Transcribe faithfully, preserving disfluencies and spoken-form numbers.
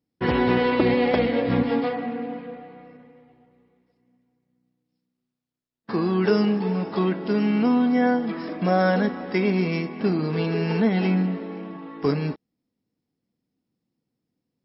കൂടുന്നു കൂട്ടുന്നു ഞാൻ മാനത്തെ തൂമിന്നലിൻ പൊൻ